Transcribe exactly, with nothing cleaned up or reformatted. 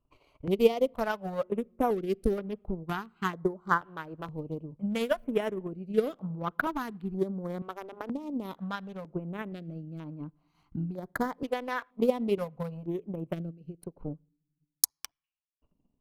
rĩrĩa rĩkoragwo rĩtaũrĩtwo nĩ kuga handũ ha maĩ mahoreru. Nairobi yarugũririo mwaka wa ngiri ĩmwe magana manana ma mĩrongo ĩnana na inyanya, mĩaka igana rĩa mĩrongo ĩrĩ na ithano mĩhĩtũku.